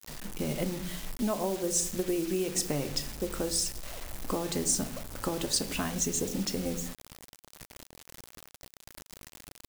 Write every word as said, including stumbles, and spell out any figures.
Yeah, and not always the way we expect, because God is a God of surprises, isn't He?